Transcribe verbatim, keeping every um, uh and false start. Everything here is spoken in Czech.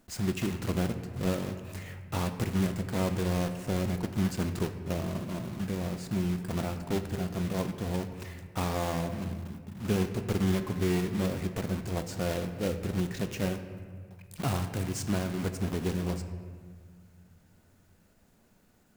jsem větší introvert a první ataka byla v nákupním centru. Byla s mojí kamarádkou, která tam byla u toho a byl to první jakoby hyperventilace, první křeče a tehdy jsme vůbec nevěděli vlastně,